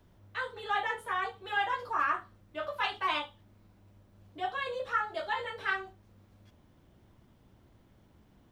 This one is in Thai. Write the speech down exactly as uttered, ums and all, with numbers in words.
อ้าวมีรอยด้านซ้ายมีรอยด้านขวาเดี๋ยวก็ไฟแตกเดี๋ยวก็ไอ้นี่พังเดี๋ยวก็ไอ้นั้นพัง